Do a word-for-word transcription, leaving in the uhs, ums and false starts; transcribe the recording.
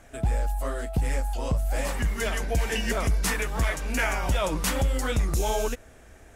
That fur cat for a fat. You really want it, you can get it right now. Yo, you don't really want it.